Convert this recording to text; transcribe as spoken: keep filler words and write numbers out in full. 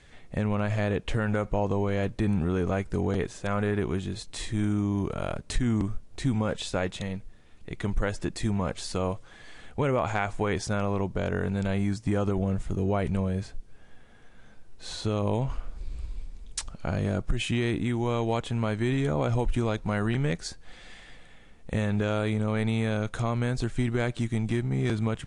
and when I had it turned up all the way, I didn't really like the way it sounded. It was just too uh, too too much sidechain. It compressed it too much, so went about halfway, it sounded a little better, and then I used the other one for the white noise. So I appreciate you uh, watching my video. I hope you like my remix, and uh, you know, any uh, comments or feedback you can give me is much